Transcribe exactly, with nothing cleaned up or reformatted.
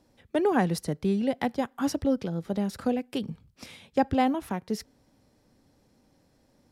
Men nu har jeg lyst til at dele, at jeg også er blevet glad for deres kollagen. Jeg blander faktisk